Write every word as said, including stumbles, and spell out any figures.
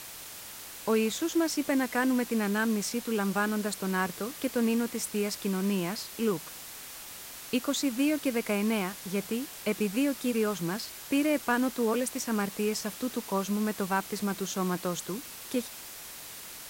Ο Ιησούς μας είπε να κάνουμε την ανάμνησή του λαμβάνοντας τον άρτο και τον ίνο της Θείας Κοινωνίας, Λουκ είκοσι δύο και δεκαεννέα, γιατί, επειδή ο Κύριος μας, πήρε επάνω του όλες τις αμαρτίες αυτού του κόσμου με το βάπτισμα του σώματός του, και